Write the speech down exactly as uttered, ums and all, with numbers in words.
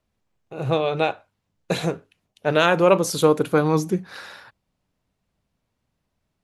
هو انا انا قاعد ورا بس شاطر، فاهم قصدي؟